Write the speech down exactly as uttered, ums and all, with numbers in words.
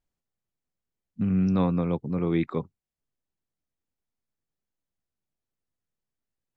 Mm, No, no lo, no lo ubico.